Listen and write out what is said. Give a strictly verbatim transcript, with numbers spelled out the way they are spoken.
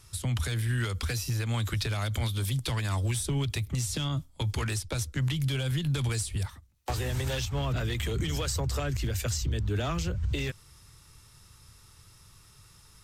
sont prévus précisément. Écoutez la réponse de Victorien Rousseau, technicien au pôle espace public de la ville de Bressuire. Un réaménagement avec une voie centrale qui va faire six mètres de large et